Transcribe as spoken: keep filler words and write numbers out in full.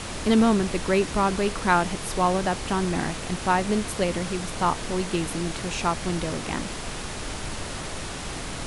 In a moment the great Broadway crowd had swallowed up John Merrick, and five minutes later he was thoughtfully gazing into a shop window again.